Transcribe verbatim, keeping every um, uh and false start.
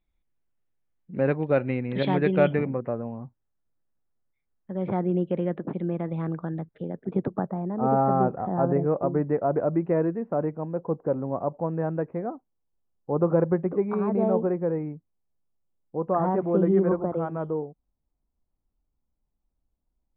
मेरे को करनी ही नहीं, तो जब मुझे शादी कर दोगे नहीं। मैं बता दूंगा। अगर शादी नहीं करेगा तो फिर मेरा ध्यान कौन रखेगा? तुझे तो पता है ना आ, मेरी तबीयत आ खराब देखो, रहती है। अभी देख, अभी अभी कह रही थी सारे काम मैं खुद कर लूंगा, अब कौन ध्यान रखेगा? वो तो घर पे तो टिकेगी ही आ नहीं, जाए। नौकरी करेगी। वो तो आके घर से बोलेगी ही वो मेरे को खाना करेगी। दो।